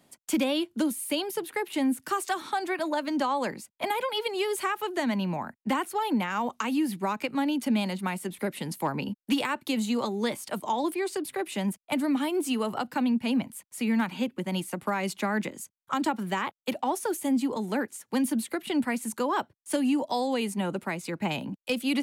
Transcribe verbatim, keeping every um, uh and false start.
Today, those same subscriptions cost one hundred eleven dollars, and I don't even use half of them anymore. That's why now I use Rocket Money to manage my subscriptions for me. The app gives you a list of all of your subscriptions and reminds you of upcoming payments, so you're not hit with any surprise charges. On top of that, it also sends you alerts when subscription prices go up, so you always know the price you're paying. If you